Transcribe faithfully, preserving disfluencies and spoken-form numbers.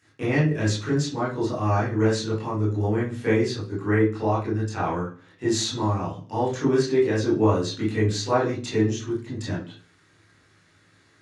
And as Prince Michael's eye rested upon the glowing face of the great clock in the tower, his smile, altruistic as it was, became slightly tinged with contempt.